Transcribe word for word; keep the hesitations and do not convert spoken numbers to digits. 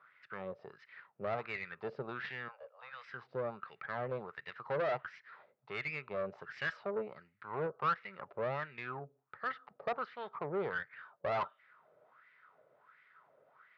experiences, navigating the dissolution of the legal system, co-parenting with a difficult ex, dating again successfully, and birthing a brand new pers- purposeful career. Well,